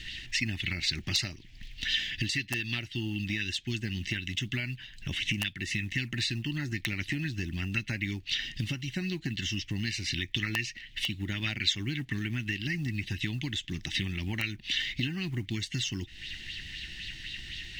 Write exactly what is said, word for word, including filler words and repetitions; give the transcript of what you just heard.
sin aferrarse al pasado. El siete de marzo, un día después de anunciar dicho plan, la oficina presidencial presentó unas declaraciones del mandatario enfatizando que entre sus promesas electorales figuraba resolver el problema de la indemnización por explotación laboral, y la nueva propuesta solo